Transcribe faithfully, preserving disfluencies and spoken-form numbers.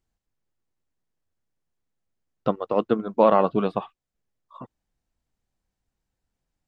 طب ما تعض من البقرة على طول يا صاحبي.